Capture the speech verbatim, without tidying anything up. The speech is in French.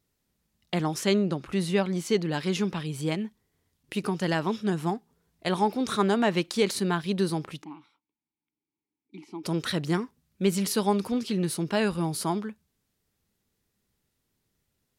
Elle enseigne dans plusieurs lycées de la région parisienne, puis quand elle a vingt-neuf ans, elle rencontre un homme avec qui elle se marie deux ans plus tard. Ils s'entendent très bien, mais ils se rendent compte qu'ils ne sont pas heureux ensemble.